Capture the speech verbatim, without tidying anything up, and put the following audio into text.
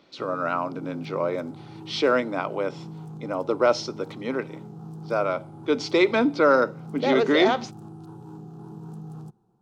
to run around and enjoy, and sharing that with, you know, the rest of the community. Is that a good statement, or would that you agree? Abs-